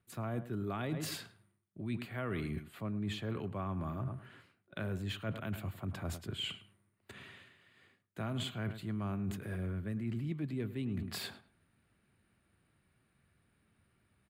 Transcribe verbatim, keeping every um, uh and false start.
Zeit Light We Carry von Michelle Obama. Äh, sie schreibt einfach fantastisch. Dann schreibt jemand, äh, wenn die Liebe dir winkt,